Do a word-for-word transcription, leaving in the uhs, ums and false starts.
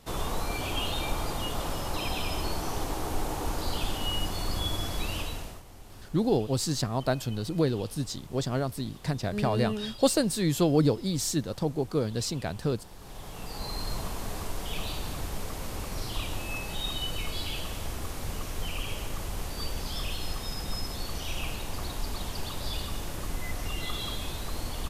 如果我是想要单纯的是为了我自己，我想要让自己看起来漂亮，嗯、或甚至于说我有意识的透过个人的性感特质，